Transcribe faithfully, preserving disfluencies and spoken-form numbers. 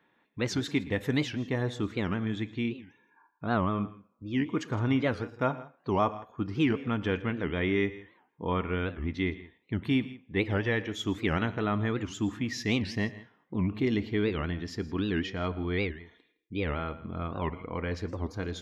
ویسے اس کی ڈیفینیشن کیا ہے صوفیانہ میوزک کی یہ کچھ کہا نہیں جا سکتا، تو آپ خود ہی اپنا ججمنٹ لگائیے اور بھیجیے، کیونکہ دیکھا جائے جو صوفیانہ کلام ہے وہ جو صوفی سینٹس ہیں ان کے لکھے ہوئے گانے، جیسے بلے شاہ ہوئے اور اور ایسے بہت سارے